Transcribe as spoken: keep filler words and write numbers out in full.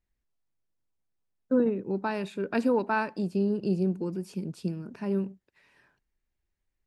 对，我爸也是，而且我爸已经已经脖子前倾了，他就